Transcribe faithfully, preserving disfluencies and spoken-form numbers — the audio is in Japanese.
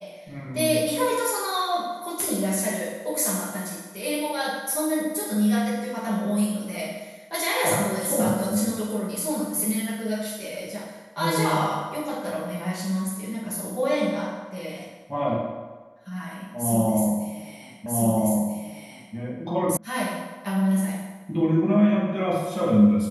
で、意外とその、こっちにいらっしゃる奥様たちって英語がそんなにちょっと苦手っていう方も多いので、あ、じゃあ、あやさんどうあ、ですかって私のそうなんですね。ところに、そうなんですよ、連絡が来て、じゃあ、あ、じゃあ、よかったらお願いしますっていう、なんかそう、ご縁があって、はい。はい、そうですあね。あ、そうですああ、ね。え、これ、はい。あ、ごめんなさい。どれぐらいやってらっしゃるんです